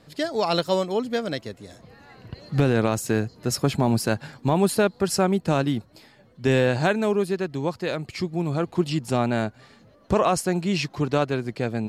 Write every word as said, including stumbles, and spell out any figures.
و على قوان اولش بیا نکتیه. بله راسته دست خوش ماموسه ماموسه پرسامی تالی ده هر نوروزی ده دو وقت ام بچوک بون و هر کرد جید زانه پر آستنگیج کردا درد کهون